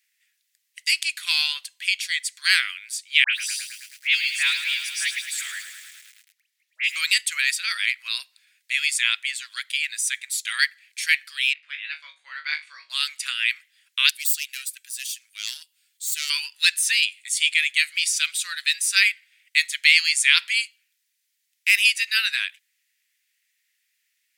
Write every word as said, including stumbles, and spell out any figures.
I think he called Patriots-Browns, yes. Bailey Zappe's second start. And going into it, I said, all right, well, Bailey Zappe is a rookie in his second start. Trent Green played N F L quarterback for a long time. Obviously knows the position well. So, let's see. Is he going to give me some sort of insight into Bailey Zappe? And he did none of that.